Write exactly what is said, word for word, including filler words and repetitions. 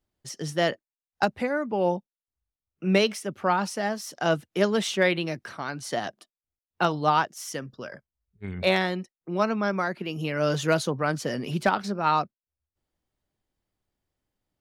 is, is that a parable makes the process of illustrating a concept a lot simpler. Mm. And one of my marketing heroes, Russell Brunson, he talks about